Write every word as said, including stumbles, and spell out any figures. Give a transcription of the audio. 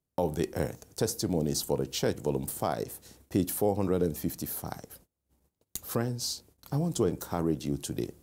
of the earth. Testimonies for the Church, Volume five, page four hundred fifty-five. Friends, I want to encourage you today.